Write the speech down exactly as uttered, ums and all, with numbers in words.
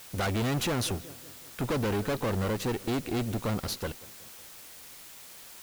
दागिन्यांची आसूं तुका दरेका कॉर्नराचेर एक एक दुकान आसतलें.